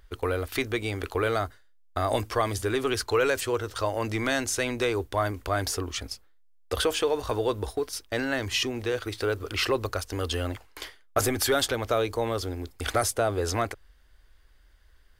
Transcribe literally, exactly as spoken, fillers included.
וכולל הפידבקים, וכולל ה-on-premise deliveries, כולל האפשרות לתת לך on-demand, same day או prime, prime solutions. תחשוב שרוב החברות בחוץ, אין להם שום דרך לשתלט, לשלוט ב-customer journey. אז זה מצוין שלהם אתר e-commerce, ונכנסת והזמנת.